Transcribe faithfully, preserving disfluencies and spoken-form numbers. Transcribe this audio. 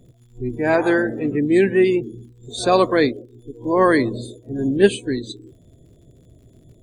We gather in community to celebrate the glories and the mysteries